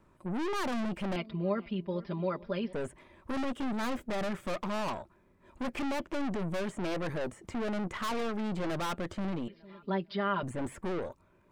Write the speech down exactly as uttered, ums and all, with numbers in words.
We not only connect more people to more places, we're making life better for all. We're connecting diverse neighborhoods to an entire region of opportunities, like jobs and school.